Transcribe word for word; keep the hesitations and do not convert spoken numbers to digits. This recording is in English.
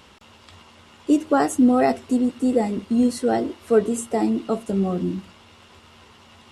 It was more activity than usual for this time of the morning.